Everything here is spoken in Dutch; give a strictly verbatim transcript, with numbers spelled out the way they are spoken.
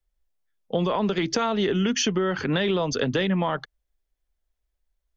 Onder andere Italië, Luxemburg, Nederland en Denemarken